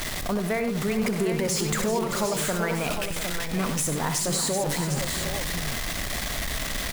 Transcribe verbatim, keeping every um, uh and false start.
On the very brink of the abyss, he tore the collar from my neck, and that was the last I saw of him.